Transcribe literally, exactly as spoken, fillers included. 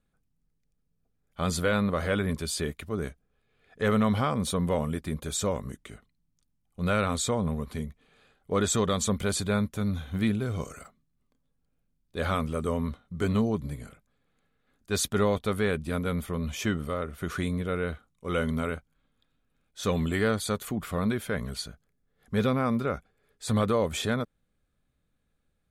Hans vän var heller inte säker på det, även om han som vanligt inte sa mycket. Och när han sa någonting var det sådant som presidenten ville höra. Det handlade om benådningar, desperata vädjanden från tjuvar, förskingrare och lögnare. Somliga satt fortfarande i fängelse, medan andra, som hade avtjänat